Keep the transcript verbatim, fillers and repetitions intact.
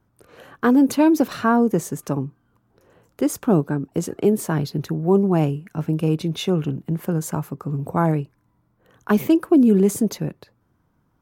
And in terms of how this is done, this programme is an insight into one way of engaging children in philosophical inquiry. I think when you listen to it,